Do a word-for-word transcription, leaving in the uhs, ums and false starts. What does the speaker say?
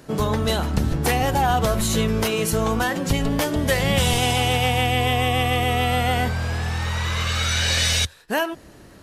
보며 대답 없이 미소만 짓는데